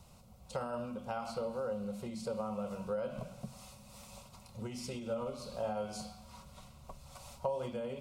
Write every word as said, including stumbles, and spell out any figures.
term, the Passover, and the Feast of Unleavened Bread. We see those as holy days